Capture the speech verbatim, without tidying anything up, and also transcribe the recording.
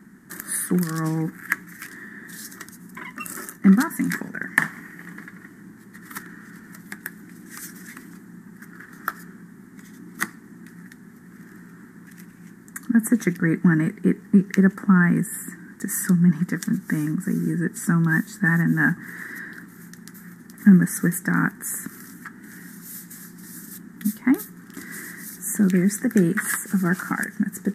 swirl embossing folder. That's such a great one. It, it, it, it applies to so many different things. I use it so much. That and the, and the Swiss dots. Okay, so there's the base of our card. Let's put